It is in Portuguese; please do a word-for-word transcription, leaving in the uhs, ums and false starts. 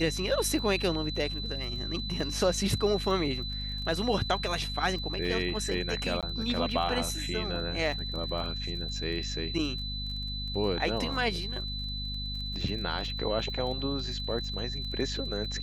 assim, eu não sei como é que é o nome técnico também, eu não entendo, só assisto como fã mesmo. Mas o mortal que elas fazem, como é que sei, elas conseguem ter naquela, aquele nível de precisão? Fina, né? É. Naquela barra fina, sei, sei. Sim. Pô, aí não, tu imagina... Ginástica eu acho que é um dos esportes mais impressionantes